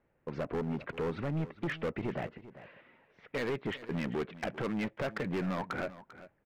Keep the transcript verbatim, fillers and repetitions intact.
запомнить, кто звонит и что передать. «Скажите что-нибудь, а то мне так одиноко».